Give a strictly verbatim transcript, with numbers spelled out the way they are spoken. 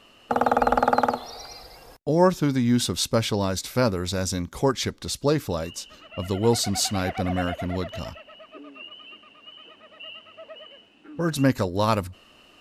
or through the use of specialized feathers, as in courtship display flights of the Wilson snipe and American woodcock. Birds make a lot of